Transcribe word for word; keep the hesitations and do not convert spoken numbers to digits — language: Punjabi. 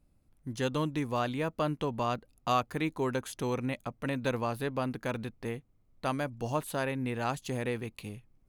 ਜਦੋਂ ਦੀਵਾਲੀਆਪਨ ਤੋਂ ਬਾਅਦ ਆਖ਼ਰੀ ਕੋਡਕ ਸਟੋਰ ਨੇ ਆਪਣੇ ਦਰਵਾਜ਼ੇ ਬੰਦ ਕਰ ਦਿੱਤੇ ਤਾਂ ਮੈਂ ਬਹੁਤ ਸਾਰੇ ਨਿਰਾਸ਼ ਚਿਹਰੇ ਵੇਖੇ।